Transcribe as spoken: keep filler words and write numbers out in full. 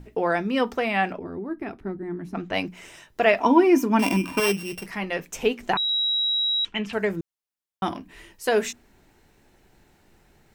or a meal plan or a workout program or something. But I always want to encourage you to kind of take that and sort of own. So